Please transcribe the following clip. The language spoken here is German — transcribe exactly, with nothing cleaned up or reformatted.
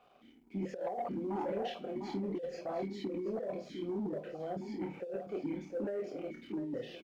Diese Aufnahmeschwänzung der zwei Zylinder des Zylinderdrosses erfolgte erstmals elektronisch.